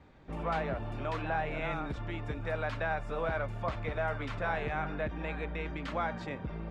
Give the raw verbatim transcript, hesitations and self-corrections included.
Fire, no lie in the streets until I die, so how the fuck it I retire? I'm that nigga they be watching.